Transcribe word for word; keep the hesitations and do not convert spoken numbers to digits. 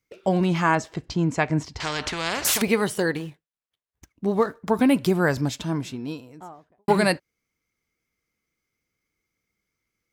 only has fifteen seconds to tell it to us. Should we give her thirty? Well, we're we're going to give her as much time as she needs. Oh, okay. We're going to